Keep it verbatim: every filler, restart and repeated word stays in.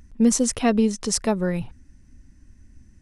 Missus Kebby's discovery.